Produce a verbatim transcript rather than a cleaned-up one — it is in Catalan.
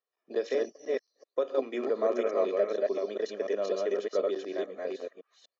De fet, pot conviure amb altres realitats econòmiques que tenen les seves pròpies dinàmiques.